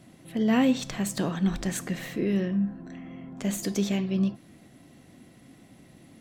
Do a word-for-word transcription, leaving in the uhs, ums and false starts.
Vielleicht hast du auch noch das Gefühl, dass du dich ein wenig